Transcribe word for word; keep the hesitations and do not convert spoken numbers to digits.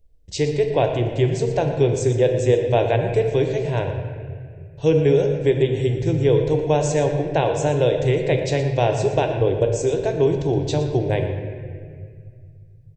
Trên kết quả tìm kiếm giúp tăng cường sự nhận diện và gắn kết với khách hàng. Hơn nữa, việc định hình thương hiệu thông qua ét e o cũng tạo ra lợi thế cạnh tranh và giúp bạn nổi bật giữa các đối thủ trong cùng ngành.